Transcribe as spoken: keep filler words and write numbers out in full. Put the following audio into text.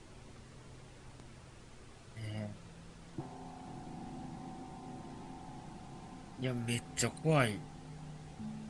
ねいや、めっちゃ怖い。